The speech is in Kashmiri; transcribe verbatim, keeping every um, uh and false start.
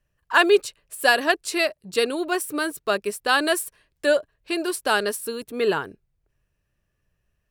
امِچ سرحد چھےٚ جنوٗبس منٛز پٲکِستانس تہٕ ہِنٛدُستانس سۭتۍ مِلان۔